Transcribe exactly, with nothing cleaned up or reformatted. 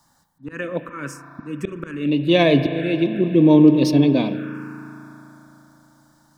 Jere Okas de Diourbel ene jeya e jereji ɓurɗi mawnude e Sénégal.